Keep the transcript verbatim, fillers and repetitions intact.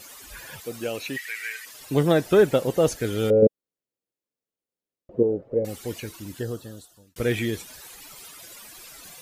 od ďalších. Možno aj to je tá otázka, že priamo počatím, tehotenstvom prežije